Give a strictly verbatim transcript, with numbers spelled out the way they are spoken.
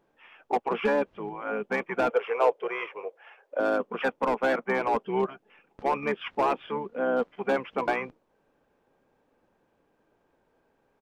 O projeto uh, da Entidade Regional de Turismo, uh, o projeto Proverde Enotur, onde nesse espaço uh, podemos também